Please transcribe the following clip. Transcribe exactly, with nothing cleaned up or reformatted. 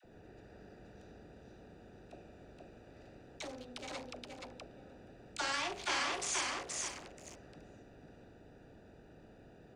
Five, five, six.